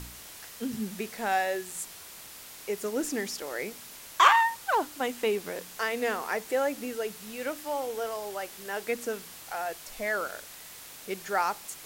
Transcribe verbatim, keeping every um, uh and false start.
Mm-hmm. Because it's a listener story. Ah, my favorite. I know. I feel like these like beautiful little like nuggets of uh, terror get dropped